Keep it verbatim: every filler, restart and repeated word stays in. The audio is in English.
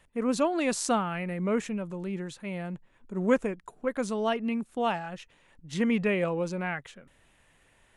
It was only a sign, a motion of the leader's hand, but with it, quick as a lightning flash, Jimmie Dale was in action.